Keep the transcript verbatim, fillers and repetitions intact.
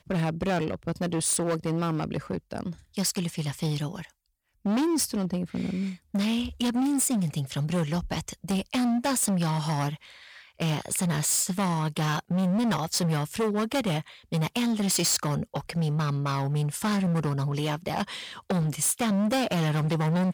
på det här bröllopet när du såg din mamma bli skjuten? Jag skulle fylla fyra år. Minns du någonting från den? Nej, jag minns ingenting från bröllopet. Det enda som jag har eh, såna här svaga minnen av, som jag frågade mina äldre syskon och min mamma och min farmor då när hon levde, om det stämde eller om det var någon